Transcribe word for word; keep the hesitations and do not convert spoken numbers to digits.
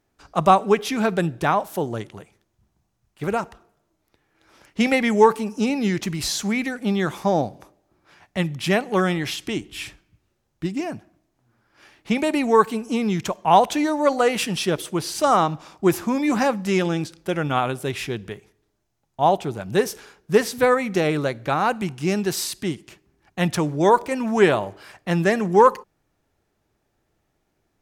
about which you have been doubtful lately. Give it up. He may be working in you to be sweeter in your home and gentler in your speech. Begin. He may be working in you to alter your relationships with some with whom you have dealings that are not as they should be. Alter them. This, this very day, let God begin to speak and to work and will, and then work